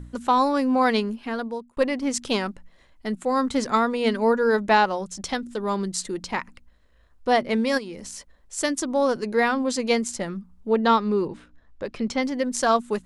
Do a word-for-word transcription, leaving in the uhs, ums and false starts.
The following morning, Hannibal quitted his camp and formed his army in order of battle to tempt the Romans to attack. But Aemilius, sensible that the ground was against him, would not move, but contented himself with